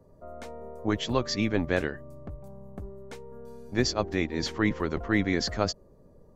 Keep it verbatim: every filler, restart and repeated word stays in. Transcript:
which looks even better. This update is free for the previous customer.